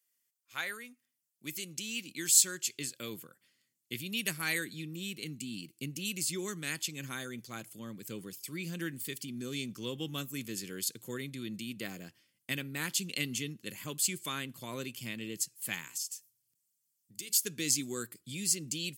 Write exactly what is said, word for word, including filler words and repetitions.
Hiring? With Indeed, your search is over. If you need to hire, you need Indeed. Indeed is your matching and hiring platform with over three hundred fifty million global monthly visitors, according to Indeed data, and a matching engine that helps you find quality candidates fast. Ditch the busy work. Use Indeed